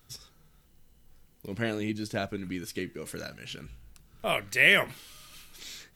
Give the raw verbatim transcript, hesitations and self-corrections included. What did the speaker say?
Well, apparently he just happened to be the scapegoat for that mission. Oh, damn.